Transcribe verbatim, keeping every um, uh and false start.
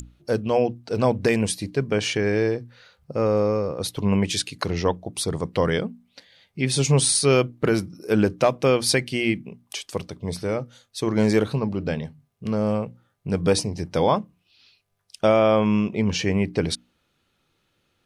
едно от, една от дейностите беше а, астрономически кръжок, обсерватория. И всъщност през летата, всеки четвъртък, мисля, се организираха наблюдения на небесните тела. А, имаше едни телескопи,